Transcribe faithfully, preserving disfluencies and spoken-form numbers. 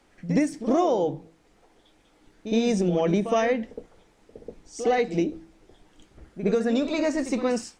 This probe is modified slightly because the nucleic acid sequence